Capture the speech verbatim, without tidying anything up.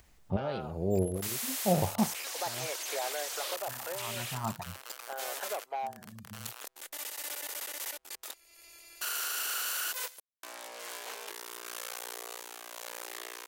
เฮ้ยโอ้โหอุบัติเหตุเสียเลยเราก็แบบเฮ้ยไม่ชอบจังเออถ้าแบบมอง